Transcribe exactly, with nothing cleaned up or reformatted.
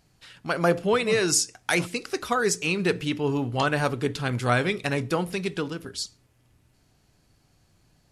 My my point is, I think the car is aimed at people who want to have a good time driving, and I don't think it delivers.